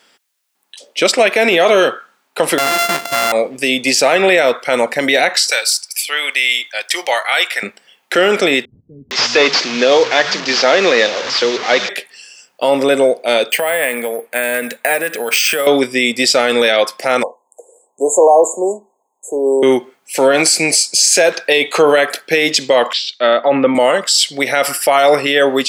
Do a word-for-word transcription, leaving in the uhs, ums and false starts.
Just like any other configuration panel, the design layout panel can be accessed through the uh, toolbar icon. Currently it states no active design layout, so I click on the little uh, triangle and edit or show the design layout panel. This allows me to, for instance, set a correct page box uh, on the marks. We have a file here which